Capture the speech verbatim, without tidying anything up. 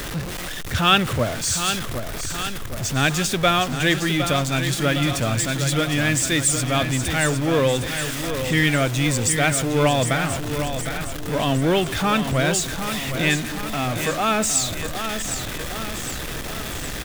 Conquest. Conquest. Conquest. It's not just about Draper, Utah. It's not just about Utah. It's not just about the United States. It's about the entire world hearing about Jesus. That's what we're all about. We're on world conquest. And uh, for us,